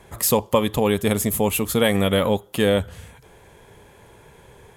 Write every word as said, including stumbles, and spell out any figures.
soppa vid torget i Helsingfors och så regnade och eh,